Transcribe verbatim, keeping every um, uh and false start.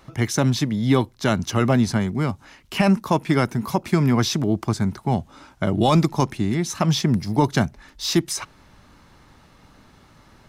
백삼십이억 잔, 절반 이상이고요. 캔커피 같은 커피 음료가 십오 퍼센트고 원두커피 삼십육억 잔, 십사